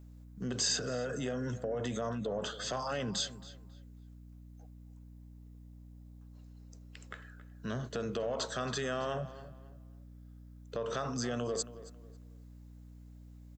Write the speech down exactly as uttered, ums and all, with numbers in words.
mit äh, ihrem Bräutigam dort vereint. Ne? Denn dort kannte ja, dort kannten sie ja nur das